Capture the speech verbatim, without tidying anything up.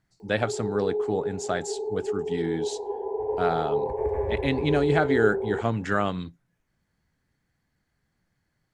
They have some really cool insights with reviews. Um, and, and, you know, you have your, your humdrum